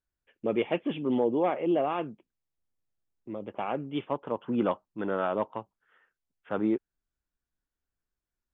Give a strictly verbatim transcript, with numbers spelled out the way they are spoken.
ما بيحسش بالموضوع الا بعد ما بتعدي فتره طويله من العلاقه. فبي